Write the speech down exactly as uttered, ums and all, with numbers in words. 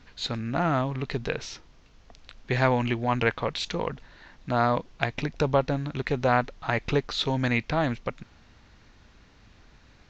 So now look at this. We have only one record stored. Now I click the button, look at that, I click so many times, but